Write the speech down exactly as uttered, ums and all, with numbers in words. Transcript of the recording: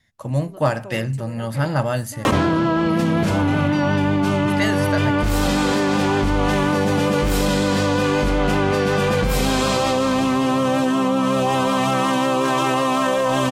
como un No, todo cuartel donde nos han chévere. lavado el cerebro y ustedes están aquí.